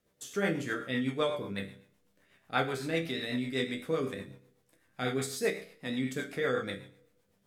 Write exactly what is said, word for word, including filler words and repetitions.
stranger, and you welcomed me. I was naked, and you gave me clothing. I was sick, and you took care of me.